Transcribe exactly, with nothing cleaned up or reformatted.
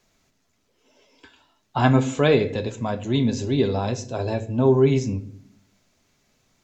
I'm afraid that if my dream is realized, I'll have no reason.